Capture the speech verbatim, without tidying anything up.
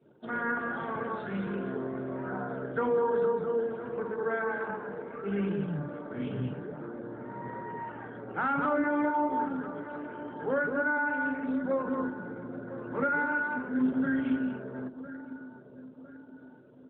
Go, go, go, put the ride in me. I know you know words that I ain't spoken, but I can free.